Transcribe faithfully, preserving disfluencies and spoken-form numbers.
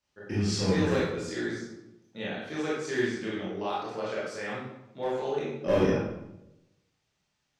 It was It so feels like great. the series yeah, it feels like the series is doing a lot to flesh out Sam more fully. Oh, yeah.